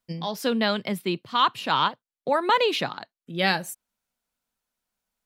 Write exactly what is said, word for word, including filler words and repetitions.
also known as the pop shot or money shot. Yes.